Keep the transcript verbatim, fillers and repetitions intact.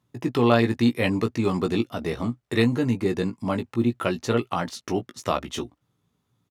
ആയിരത്തി തൊള്ളായിരത്തി എൺപത്തിയൊമ്പതിൽ അദ്ദേഹം Ranganiketan Manipuri cultural arts troupe സ്ഥാപിച്ചു.